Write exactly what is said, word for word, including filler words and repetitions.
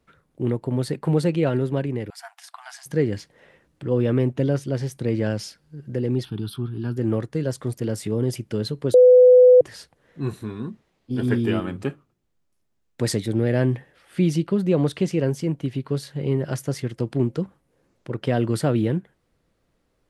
Uno, ¿cómo se, cómo se guiaban los marineros antes con las estrellas? Pero obviamente las, las estrellas del hemisferio sur y las del norte y las constelaciones y todo eso, pues antes. Ujú, Y efectivamente. pues ellos no eran físicos, digamos que sí eran científicos en- hasta cierto punto, porque algo sabían,